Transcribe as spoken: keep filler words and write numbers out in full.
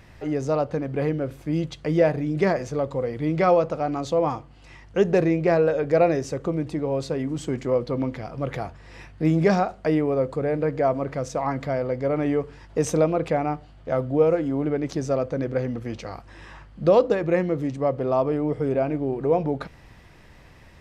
iyo Zlatan Ibrahimovic ayaa Ringaha isla koray Ringaha waa taqaanaan Soomaa cid Ringaha garanaysa community-ga hoose ay ugu soo jawaabto manka marka Ringaha ay wada koreen raga marka sacaanka ay la garanayo isla markaana Aguero iyo waliba ninkii Zlatan Ibrahimovic ah dooda Ibrahimovic baa bilaabay wuxuu yiri anigu dhawaan buu